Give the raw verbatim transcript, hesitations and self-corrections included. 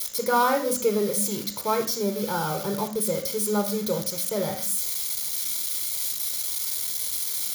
To Guy was given a seat quite near the Earl and opposite his lovely daughter Phyllis.